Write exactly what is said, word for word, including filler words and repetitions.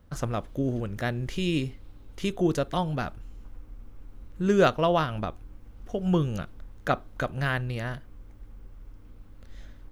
สำหรับกูเหมือนกันที่ที่กูจะต้องแบบเลือกระหว่างแบบพวกมึงอ่ะกับกับงานเนี้ย